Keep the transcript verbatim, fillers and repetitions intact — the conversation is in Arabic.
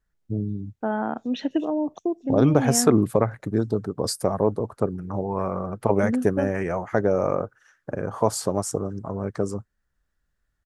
مم. فمش هتبقى مبسوط وبعدين بالنهاية بحس يعني. الفرح الكبير ده بيبقى استعراض أكتر من هو طابع بالظبط. اجتماعي أو حاجة آه، خاصة مثلا أو هكذا.